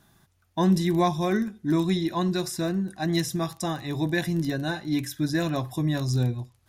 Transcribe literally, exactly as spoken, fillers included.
Andy Warhol, Laurie Anderson, Agnès Martin et Robert Indiana y exposèrent leurs premières œuvres.